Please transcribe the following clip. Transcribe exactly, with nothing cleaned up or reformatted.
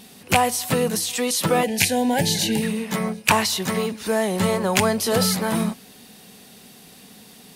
Lights fill the streets, spreading so much cheer. I should be playing in the winter snow.